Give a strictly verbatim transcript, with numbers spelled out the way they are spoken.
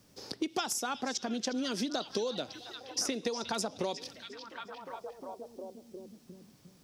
e passar praticamente a minha vida toda sem ter uma casa própria.